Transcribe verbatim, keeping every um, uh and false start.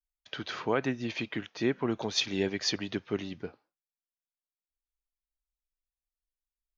Toutefois des difficultés pour le concilier avec celui de Polybe.